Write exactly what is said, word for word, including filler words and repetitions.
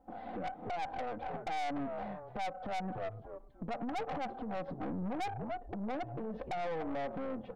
effort. Um, but um, but my question is, what what is our leverage